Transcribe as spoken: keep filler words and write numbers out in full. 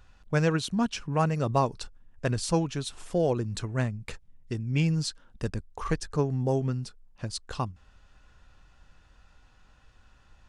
When there is much running about, and the soldiers fall into rank, it means that the critical moment has come.